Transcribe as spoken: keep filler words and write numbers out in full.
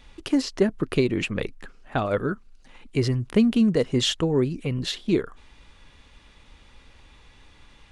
his deprecators make, however, is in thinking that his story ends here.